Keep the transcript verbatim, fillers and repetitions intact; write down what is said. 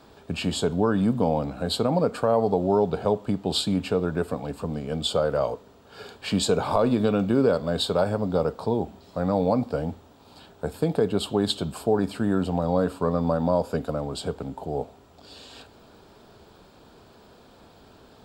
And she said, "Where are you going?" I said, "I'm going to travel the world to help people see each other differently from the inside out." She said, "How are you going to do that?" And I said, "I haven't got a clue. I know one thing. I think I just wasted forty-three years of my life running my mouth thinking I was hip and cool."